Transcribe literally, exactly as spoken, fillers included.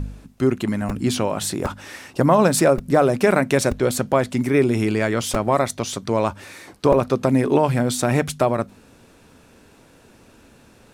pyrkiminen on iso asia. Ja mä olen siellä jälleen kerran kesätyössä, paiskin grillihiiliä jossain varastossa tuolla, tuolla tota niin, Lohjan jossain Hepstavarat